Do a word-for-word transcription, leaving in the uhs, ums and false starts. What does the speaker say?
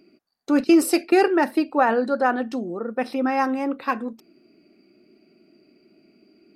Dwyt ti'n sicr methu gweld o dan y dŵr, felly mae angen cadw...